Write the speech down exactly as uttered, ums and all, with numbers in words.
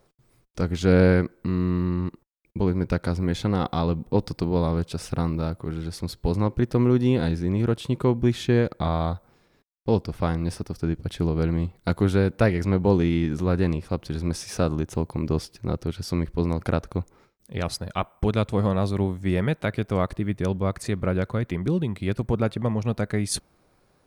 Takže mm, boli sme taká zmiešaná, ale o toto bola väčšia sranda, akože, že som spoznal pri tom ľudí aj z iných ročníkov bližšie a bolo to fajn, mne sa to vtedy páčilo veľmi. Akože tak, jak sme boli zladení chlapci, že sme si sadli celkom dosť na to, že som ich poznal krátko. Jasné. A podľa tvojho názoru vieme takéto aktivity alebo akcie brať ako aj team building? Je to podľa teba možno taký